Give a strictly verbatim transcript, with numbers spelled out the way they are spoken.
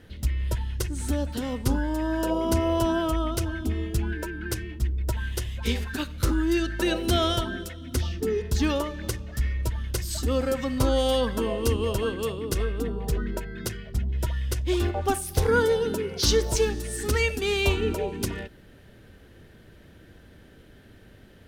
за тобой. И в какую ты ночь уйдешь, все равно я построю чудесный мир.